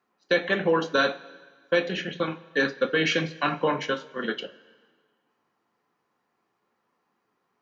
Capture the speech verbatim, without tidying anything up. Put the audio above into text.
Stekel holds that fetishism is the patient's unconscious religion.